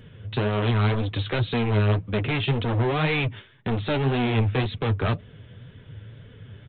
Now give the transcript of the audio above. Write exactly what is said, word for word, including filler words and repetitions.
So, you know, I was discussing a vacation to Hawaii, and suddenly in Facebook up